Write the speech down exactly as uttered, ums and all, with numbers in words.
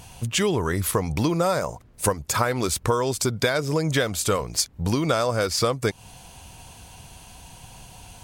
Jewelry from Blue Nile. From timeless pearls to dazzling gemstones, Blue Nile has something